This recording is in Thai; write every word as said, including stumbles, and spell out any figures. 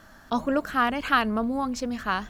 อ๋อคุณลูกค้าได้ทานมะม่วงใช่ไหมคะ